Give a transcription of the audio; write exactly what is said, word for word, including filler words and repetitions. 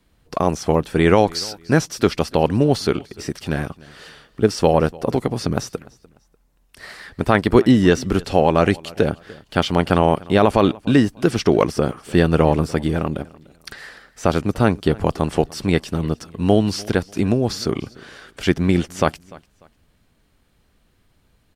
ansvaret för Iraks näst största stad Mosul i sitt knä blev svaret att åka på semester. Med tanke på I S brutala rykte kanske man kan ha i alla fall lite förståelse för generalens agerande. Särskilt med tanke på att han fått smeknamnet Monstret i Mosul för sitt milt sagt